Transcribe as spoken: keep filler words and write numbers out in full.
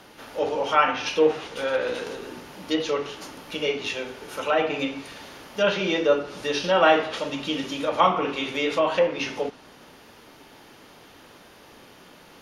over organische stof, uh, dit soort kinetische vergelijkingen, dan zie je dat de snelheid van die kinetiek afhankelijk is weer van chemische componenten.